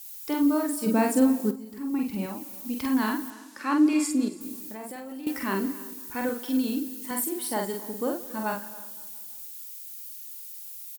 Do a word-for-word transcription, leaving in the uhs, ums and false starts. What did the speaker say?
September जिबाजौ गुजिथाम मायथाइयाव, बिथाङा खानदेशनि राजावली खान फारूकीनि सासे फिसाजोखौबो हाबा